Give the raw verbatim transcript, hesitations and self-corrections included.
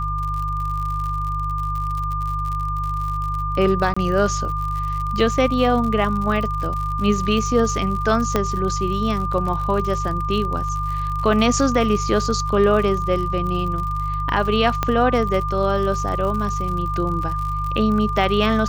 El vanidoso. Yo sería un gran muerto, mis vicios entonces lucirían como joyas antiguas, con esos deliciosos colores del veneno. Habría flores de todos los aromas en mi tumba, e imitarían los